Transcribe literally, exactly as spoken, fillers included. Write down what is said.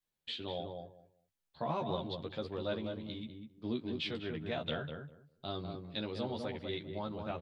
problems because we're letting them eat gluten and sugar together. Um, and it was almost like if you ate one without